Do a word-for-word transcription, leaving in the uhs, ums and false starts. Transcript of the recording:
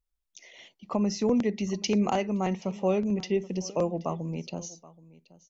Die Kommission wird diese Themen allgemein verfolgen, mithilfe des Eurobarometers.